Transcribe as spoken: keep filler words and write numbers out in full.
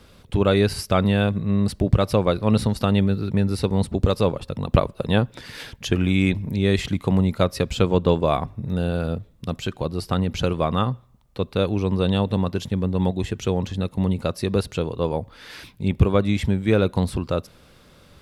która jest w stanie współpracować. One są w stanie między sobą współpracować tak naprawdę, nie? Czyli jeśli komunikacja przewodowa na przykład zostanie przerwana, to te urządzenia automatycznie będą mogły się przełączyć na komunikację bezprzewodową. I prowadziliśmy wiele konsultacji